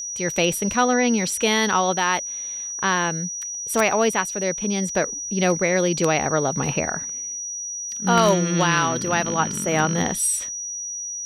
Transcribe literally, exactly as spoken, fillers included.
your face and coloring, your skin, all of that. Um, so I always ask for their opinions, but, you know, rarely do I ever love my hair. Oh, mm. wow. Do I have a lot to say on this?